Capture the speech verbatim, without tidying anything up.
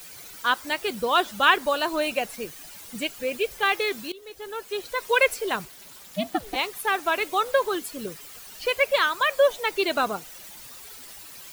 আপনাকে দশ বার বলা হয়ে গেছে যে ক্রেডিট কার্ডের বিল মেটানোর চেষ্টা করেছিলাম, কিন্তু ব্যাংক সার্ভারে গন্ডগোল ছিল। সেটা কি আমার দোষ নাকি রে বাবা?